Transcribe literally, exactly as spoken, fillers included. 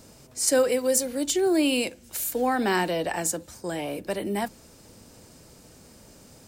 So it was originally formatted as a play, but it never